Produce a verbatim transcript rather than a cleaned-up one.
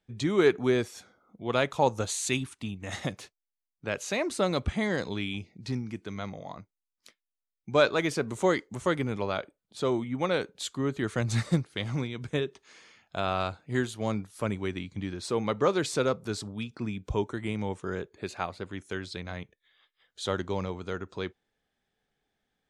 do it with what I call the safety net that Samsung apparently didn't get the memo on. But like I said, before before I get into all that, so you want to screw with your friends and family a bit. Uh, here's one funny way that you can do this. So my brother set up this weekly poker game over at his house every Thursday night. Started going over there to play.